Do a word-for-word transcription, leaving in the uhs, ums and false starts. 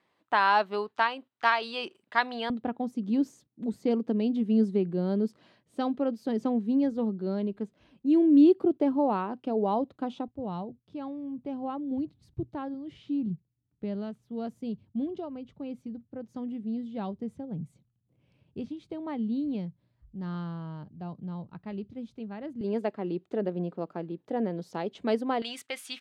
Estável, tá em tá aí caminhando para conseguir os o selo também de vinhos veganos. São produções são vinhas orgânicas e um micro terroir, que é o Alto Cachapoal, que é um terroir muito disputado no Chile, pela sua, assim, mundialmente conhecido por produção de vinhos de alta excelência. E a gente tem uma linha na da na a Caliptra, a gente tem várias linhas da Caliptra, da vinícola Caliptra, né, no site, mas uma linha específica